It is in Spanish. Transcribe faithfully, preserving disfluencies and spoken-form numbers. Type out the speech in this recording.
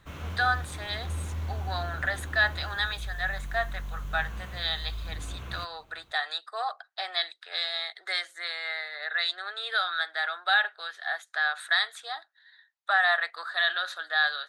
Entonces hubo un rescate, una misión de rescate por parte del ejército británico en el que desde Reino Unido mandaron barcos hasta Francia para recoger a los soldados